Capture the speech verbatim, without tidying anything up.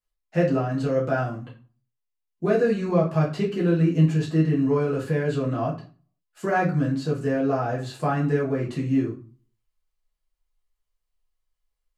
Headlines are abound. Whether you are particularly interested in royal affairs or not, fragments of their lives find their way to you.